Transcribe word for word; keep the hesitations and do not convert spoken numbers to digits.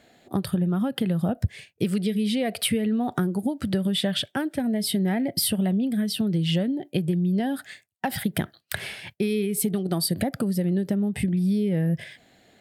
entre le Maroc et l'Europe et vous dirigez actuellement un groupe de recherche international sur la migration des jeunes et des mineurs africains. Et c'est donc dans ce cadre que vous avez notamment publié euh,